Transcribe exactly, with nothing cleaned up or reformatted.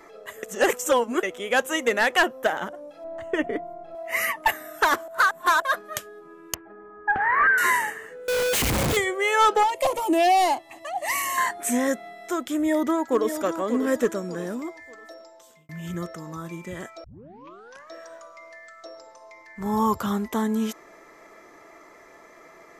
そう、無で気がついてなかった。君はバカだね。ずっと君をどう殺すか考えてたんだよ。君の隣で。もう簡単に